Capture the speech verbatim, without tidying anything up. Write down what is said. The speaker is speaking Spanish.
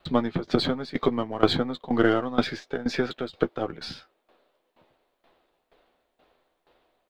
Las manifestaciones y conmemoraciones congregaron asistencias respetables.